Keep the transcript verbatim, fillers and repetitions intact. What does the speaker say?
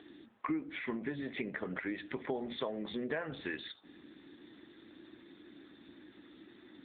Groups from visiting countries perform songs and dances.